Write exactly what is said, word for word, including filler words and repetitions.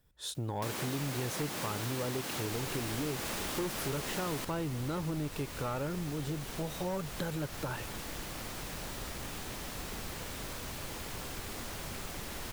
Snorkelling जैसे पानी वाले खेलों के लिए कोई सुरक्षा उपाय न होने के कारण मुझे बहुत डर लगता है।